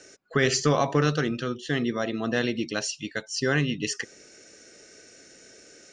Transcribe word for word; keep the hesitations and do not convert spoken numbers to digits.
Questo ha portato all'introduzione di vari modelli di classificazione e di descrizione